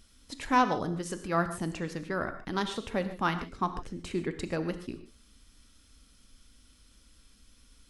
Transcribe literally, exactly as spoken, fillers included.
to travel and visit the art centers of Europe, and I shall try to find a competent tutor to go with you.